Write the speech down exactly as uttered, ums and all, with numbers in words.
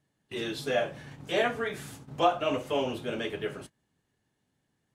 is that every button on the phone is going to make a difference.